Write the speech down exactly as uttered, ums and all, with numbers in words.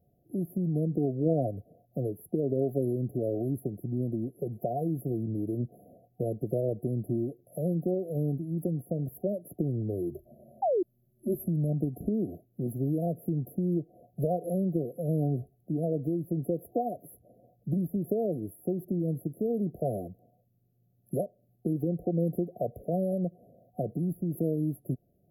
Issue number one, and it spilled over into our recent community advisory meeting that developed into anger and even some threats being made. Issue number two is reaction to that anger and the allegations of threats. B C Ferries Safety and Security Plan. Yep, they've implemented a plan at B C Ferries to